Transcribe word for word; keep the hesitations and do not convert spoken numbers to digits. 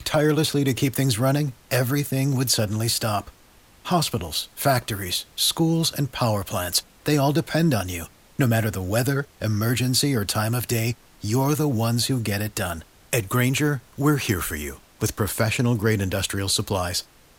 tirelessly to keep things running, everything would suddenly stop. Hospitals, factories, schools, and power plants, they all depend on you. No matter the weather, emergency, or time of day, you're the ones who get it done. At Grainger, we're here for you with professional-grade industrial supplies.